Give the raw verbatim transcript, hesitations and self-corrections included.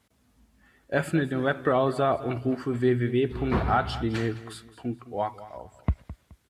Öffne den Webbrowser und rufe w w w punkt arch linux punkt org auf.